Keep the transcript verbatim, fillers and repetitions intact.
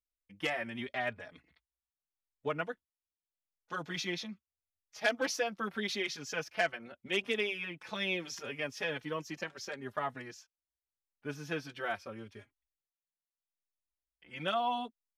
again, and you add them. What number for appreciation? ten percent for appreciation, says Kevin. Make any claims against him if you don't see ten percent in your properties. This is his address. I'll give it to you. You know,